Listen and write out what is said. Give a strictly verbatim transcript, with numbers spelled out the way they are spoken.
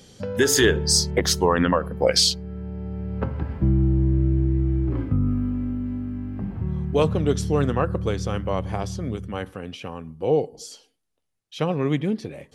This is Exploring the Marketplace. Welcome to Exploring the Marketplace. I'm Bob Hasson with my friend Sean Bowles. Sean, what are we doing today?